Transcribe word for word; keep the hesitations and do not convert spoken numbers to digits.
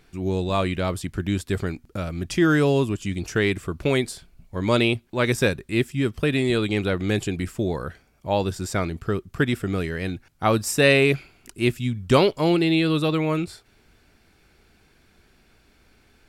will allow you to obviously produce different uh, materials, which you can trade for points or money. Like I said, if you have played any of the games I've mentioned before, all this is sounding pr- pretty familiar. And I would say if you don't own any of those other ones,